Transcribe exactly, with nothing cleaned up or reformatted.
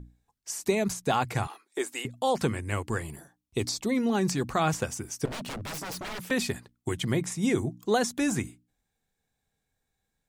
Stamps dot com is the ultimate no-brainer. It streamlines your processes to make your business more efficient, which makes you less busy.